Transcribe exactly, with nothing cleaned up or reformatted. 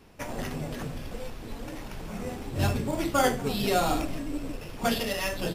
Now, before we start the uh, question and answer